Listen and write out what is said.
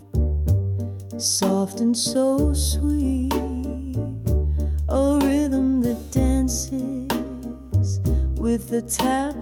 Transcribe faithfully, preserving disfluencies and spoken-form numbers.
soft and so sweet, a rhythm that dances with the tap